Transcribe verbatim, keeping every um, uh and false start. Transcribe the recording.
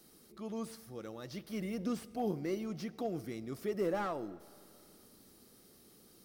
veículos foram adquiridos por meio de convênio federal.